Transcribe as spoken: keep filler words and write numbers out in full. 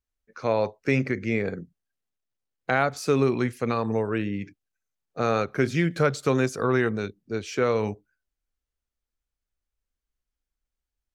called Think Again. Absolutely phenomenal read. Uh, because you touched on this earlier in the, the show.